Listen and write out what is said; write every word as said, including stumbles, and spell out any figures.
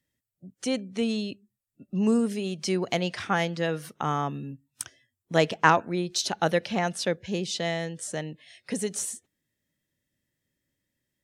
did the movie do any kind of um, like outreach to other cancer patients? And because it's